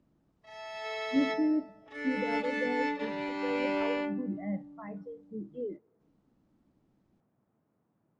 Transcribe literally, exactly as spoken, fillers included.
Defeat Hidalgo is to show how good at fighting he is.